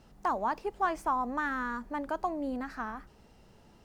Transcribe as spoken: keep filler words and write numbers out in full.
แต่ว่าที่พลอยซ้อมมามันก็ตรงนี้นะคะ